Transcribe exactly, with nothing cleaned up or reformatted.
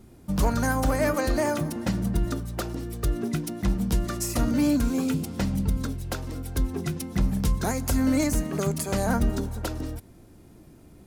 Kuna wewe leo, siamini naitimiza ndoto yangu.